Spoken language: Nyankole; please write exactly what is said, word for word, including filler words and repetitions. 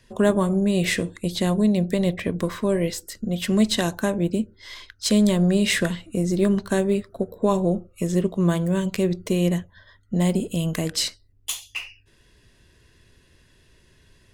kurabwamu amaisho ekya Bwine Impenetrable Forest ni kimwe kya kabiri ky'enyamaishwa eziri omu kabi k'okuhwaho ezirikumanywa nk'ebiteera nari engagi.